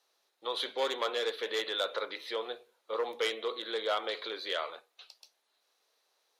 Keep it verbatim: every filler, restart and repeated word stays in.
Non si può rimanere fedeli alla tradizione rompendo il legame ecclesiale.